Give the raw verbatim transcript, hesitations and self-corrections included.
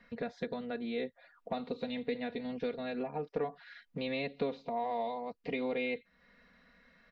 a seconda di quanto sono impegnato in un giorno o nell'altro, mi metto, sto tre ore